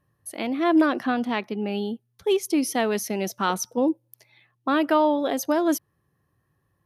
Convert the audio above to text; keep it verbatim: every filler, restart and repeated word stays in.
and have not contacted me, please do so as soon as possible. My goal, as well as